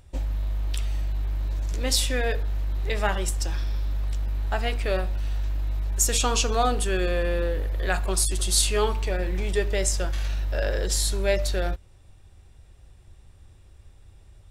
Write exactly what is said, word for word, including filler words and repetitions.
Monsieur Évariste, avec euh, ce changement de la Constitution que l'U D P S euh, souhaite